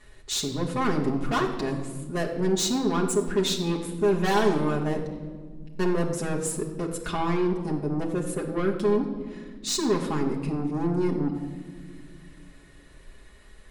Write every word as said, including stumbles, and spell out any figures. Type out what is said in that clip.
She will find in practice that when she once appreciates the value of it and observes its kind and beneficent working, she will find it convenient and